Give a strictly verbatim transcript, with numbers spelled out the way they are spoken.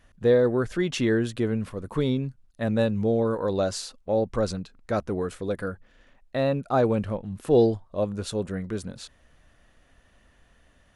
There were three cheers given for the Queen, and then more or less all present got the worse for liquor, and I went home full of the soldiering business.